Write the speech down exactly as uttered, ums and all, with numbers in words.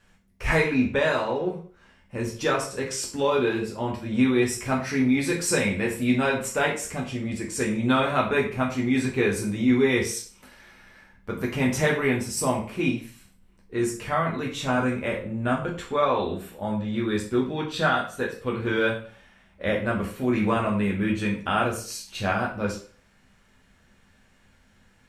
Kaylee Bell has just exploded onto the U S country music scene. That's the United States country music scene. You know how big country music is in the U S. But the Cantabrian song Keith is currently charting at number twelve on the U S Billboard charts. That's put her at number forty-one on the Emerging Artists chart. Those